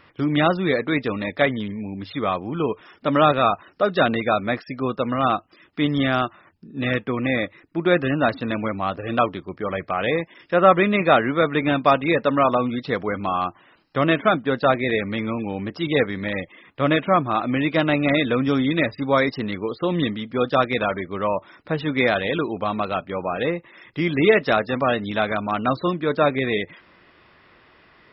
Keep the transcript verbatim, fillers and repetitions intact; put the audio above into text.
လူအများစုရဲ့အတွေ့အကြုံနဲ့ကိုက်ညီမှုမရှိပါဘူးလို့သမ္မတကတောက်ကြနေကမက္ကဆီကိုသမ္မတပီညာနယ်တိုနဲ့ပူးတွဲသတင်းစာရှင်းလင်းပွဲမှာသတင်းတောက်တွေကိုပြောလိုက်ပါတယ်။ကြာသပတေးနေ့က Republican ပါတီရဲ့သမ္မတလောင်းရွေးချယ်ပွဲမှာဒေါ်နယ်ထရန့်ပြောကြားခဲ့တဲ့မိန့်ခွန်းကိုမကြည့်ခဲ့ပေမဲ့ဒေါ်နယ်ထရန့်ဟာအမေရိကန်နိုင်ငံရဲ့လုံခြုံရေးနဲ့စီးပွားရေးအခြေအနေကိုအစိုးမြင်ပြီးပြောကြားခဲ့တာတွေကိုတော့ဖတ်ရှုခဲ့ရတယ်လို့အိုဘားမားကပြောပါတယ်။ဒီလေးရက်ကြာကျင်းပတဲ့ညီလာခံမှာနောက်ဆုံးပြောကြားခဲ့တဲ့